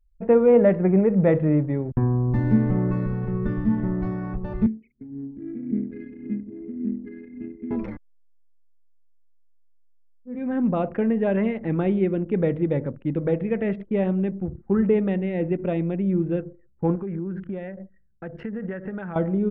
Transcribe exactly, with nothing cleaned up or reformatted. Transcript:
Way, let's begin with battery review. Video में हम बात करने जा रहे हैं एम आई ए वन के बैटरी बैकअप की। तो बैटरी का टेस्ट किया है हमने फुल डे, मैंने as a primary user phone को यूज़ किया है अच्छे से। जैसे मैं हार्डली यूज़